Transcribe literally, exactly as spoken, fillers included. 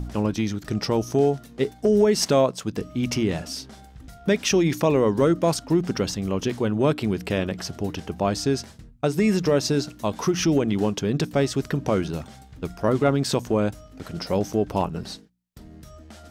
technologies with Control four, it always starts with the E T S. Make sure you follow a robust group addressing logic when working with K N X supported devices, as these addresses are crucial when you want to interface with Composer, the programming software for Control four partners.